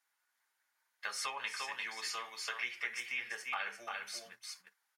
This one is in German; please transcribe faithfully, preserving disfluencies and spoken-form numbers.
Der Sonic Seducer verglich den Stil des Albums mit